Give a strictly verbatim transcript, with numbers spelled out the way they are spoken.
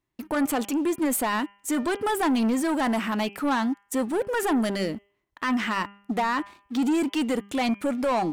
कनसाल्टिं बिजनेसआ जोबोद मोजाङैनो जौगानो हानायखौ आं जोबोद मोजां मोनो। आंहा दा गिदिर गिदिर क्लाइन्टफोर दं।